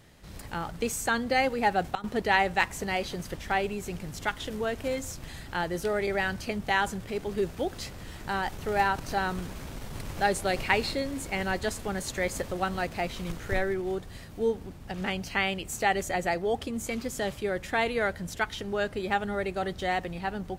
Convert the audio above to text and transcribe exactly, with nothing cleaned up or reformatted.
Uh, this Sunday we have a bumper day of vaccinations for tradies and construction workers. Uh, there's already around ten thousand people who've booked uh, throughout um, those locations, and I just want to stress that the one location in Prairie Wood will maintain its status as a walk-in centre. So if you're a tradie or a construction worker, you haven't already got a jab and you haven't booked